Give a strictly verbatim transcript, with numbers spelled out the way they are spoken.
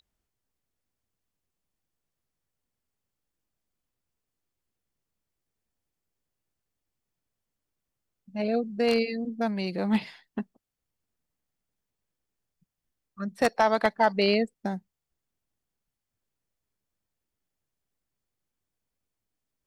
Meu Deus, amiga, mas onde você estava com a cabeça?